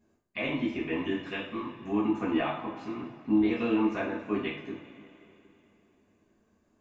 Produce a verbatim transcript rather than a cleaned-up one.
Ähnliche Wendeltreppen wurden von Jacobsen in mehreren seiner Projekte.